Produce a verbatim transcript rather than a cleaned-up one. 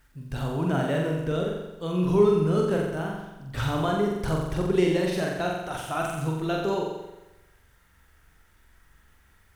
धावून आल्यानंतर अंघोळ न करता घामाने थबथबलेल्या शर्टात तसाच झोपला तो.